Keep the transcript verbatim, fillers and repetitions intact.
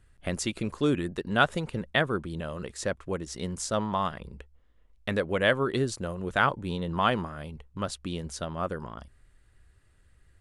Hence he concluded that nothing can ever be known except what is in some mind, and that whatever is known without being in my mind must be in some other mind.